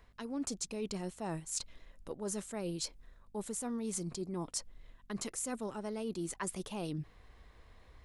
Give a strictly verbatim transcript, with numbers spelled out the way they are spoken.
I wanted to go to her first, but was afraid, or for some reason did not, and took several other ladies as they came.